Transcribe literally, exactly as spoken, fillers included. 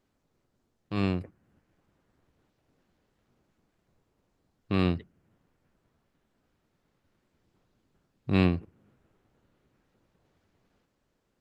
امم. امم. امم.